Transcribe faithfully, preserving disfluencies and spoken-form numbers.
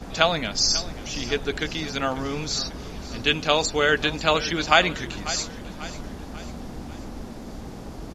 telling us she hid the cookies in our rooms and didn't tell us where, didn't tell us she was hiding cookies.